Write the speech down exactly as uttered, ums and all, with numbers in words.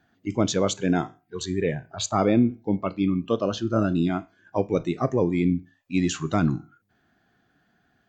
i quan se va estrenar, els hi diré, estaven compartint amb tota la ciutadania, aplaudint i disfrutant-ho.